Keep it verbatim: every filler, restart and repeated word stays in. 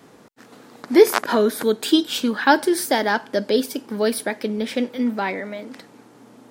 This post will teach you how to set up the basic voice recognition environment.